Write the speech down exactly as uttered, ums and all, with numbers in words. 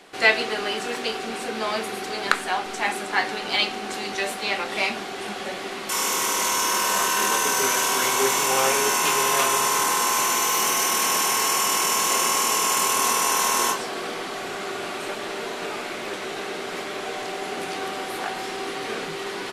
Debbie the laser's making some noise, is doing a self-test, it's not doing anything to you just yet, okay? Okay.